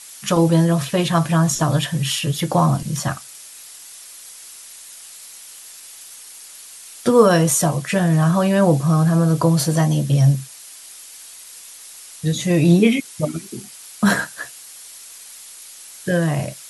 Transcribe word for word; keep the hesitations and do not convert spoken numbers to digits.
周边那种非常非常小的城市去逛了一下。对，小镇，然后因为我朋友他们的公司在那边，就去一日游。对，